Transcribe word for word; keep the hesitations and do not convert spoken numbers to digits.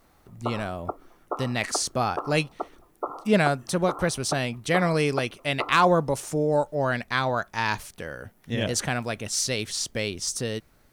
you know, the next spot. Like, you know, to what Chris was saying, generally like an hour before or an hour after yeah. is kind of like a safe space to